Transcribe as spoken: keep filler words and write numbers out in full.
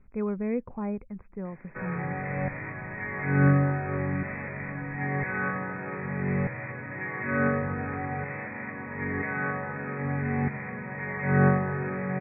They were very quiet and still for some minutes.